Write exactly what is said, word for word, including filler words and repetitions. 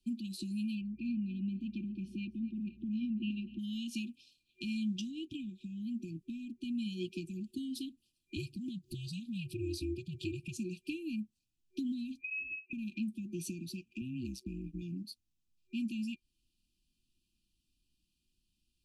Entonces dijeron que genuinamente quiero que sepan, por, por ejemplo, yo puedo decir, eh, yo he trabajado en tal parte, me dediqué a tal cosa, y es como cosas o información que tú quieres que se les quede. Tú mueves para enfatizar, o sea, hablas con las manos. Entonces,